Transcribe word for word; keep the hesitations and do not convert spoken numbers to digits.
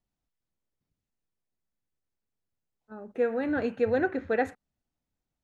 Ah, qué bueno, y qué bueno que fueras